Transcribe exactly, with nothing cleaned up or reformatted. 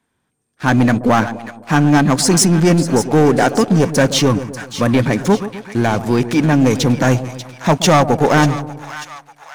hai mươi năm qua, hàng ngàn học sinh sinh viên của cô đã tốt nghiệp ra trường và niềm hạnh phúc là với kỹ năng nghề trong tay. Học trò của cô An